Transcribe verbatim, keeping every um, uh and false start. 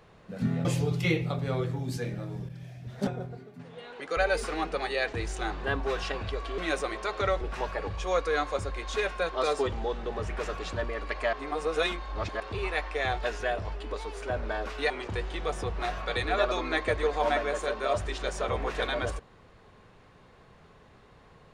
Most volt két napja, hogy húsz éve volt. Mikor először mondtam, hogy erdélyi szlám, nem volt senki, aki mi az, amit akarok, mit makerok. S volt olyan fasz, akit sértett, az, az, hogy mondom az igazat és nem érdekel. Imazazaim, most nem érekkel, ezzel a kibaszott szlemmel. Ilyen, mint egy kibaszott nepper. Én eladom neked jól, ha megveszed, de azt is leszarom, hogyha nem ezt